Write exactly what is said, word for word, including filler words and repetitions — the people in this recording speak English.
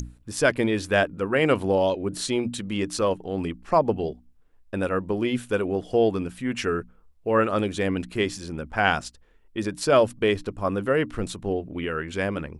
The second is that the reign of law would seem to be itself only probable, and that our belief that it will hold in the future, or in unexamined cases in the past, is itself based upon the very principle we are examining.